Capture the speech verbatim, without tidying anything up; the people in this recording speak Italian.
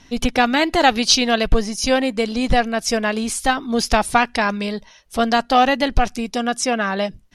Politicamente era vicino alle posizioni del leader nazionalista Mustafa Kamil, fondatore del Partito Nazionale.